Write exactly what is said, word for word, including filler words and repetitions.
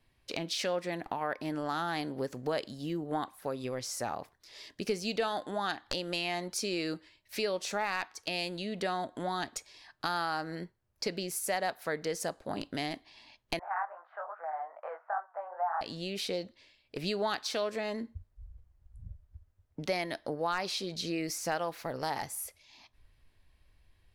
and children are in line with what you want for yourself, because you don't want a man to feel trapped, and you don't want um, to be set up for disappointment. And having children is something that you should, if you want children, then why should you settle for less?